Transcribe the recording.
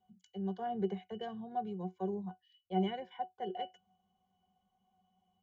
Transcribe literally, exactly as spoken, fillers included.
المطاعم بتحتاجها هم بيوفّروها، يعني عارف حتى الأكل